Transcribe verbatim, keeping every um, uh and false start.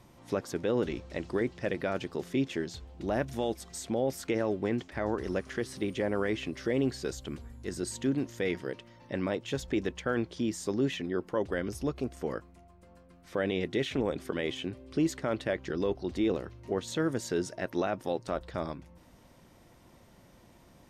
flexibility, and great pedagogical features, LabVault's small-scale wind power electricity generation training system is a student favorite and might just be the turnkey solution your program is looking for. For any additional information, please contact your local dealer or services at labvault dot com.